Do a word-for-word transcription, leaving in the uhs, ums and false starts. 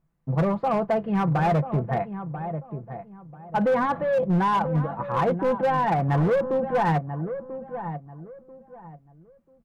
भरोसा होता है कि यहाँ बायर एक्टिव है, यहाँ बायर एक्टिव है। अब यहाँ पे ना हाई टूट रहा है, ना लो टूट रहा है, ना लो टूट रहा है, ना लो टूट रहा है, ना लो